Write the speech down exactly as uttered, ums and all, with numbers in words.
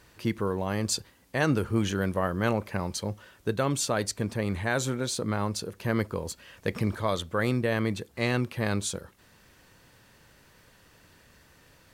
Keeper Alliance, and the Hoosier Environmental Council, the dump sites contain hazardous amounts of chemicals that can cause brain damage and cancer.